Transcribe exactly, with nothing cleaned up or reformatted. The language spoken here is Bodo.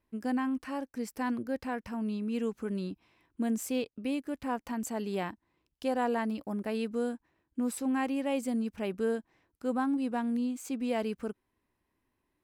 गोनांथार खृस्टान गोथार थावनि मिरुफोरनि मोनसे, बे गोथार थानसालिया केरालानि अनगायैबो नसुंआरि रायजोनिफ्रायबो गोबां बिबांनि सिबियारिफोर